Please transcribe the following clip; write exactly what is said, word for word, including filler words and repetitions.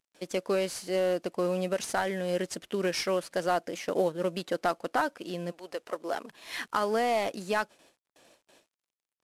якоїсь такої універсальної рецептури, що сказати, що о, робіть отак, отак, і не буде проблеми. Але як